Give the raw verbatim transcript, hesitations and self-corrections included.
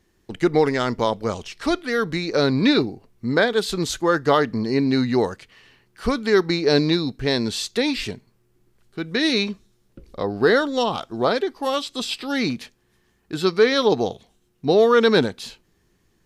Good morning, I'm Bob Welch. Could there be a new Madison Square Garden in New York? Could there be a new Penn Station? Could be. A rare lot right across the street is available. More in a minute.